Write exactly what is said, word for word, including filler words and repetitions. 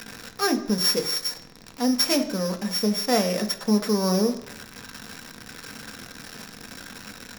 I persist, and take-o, as they say at Port Royal.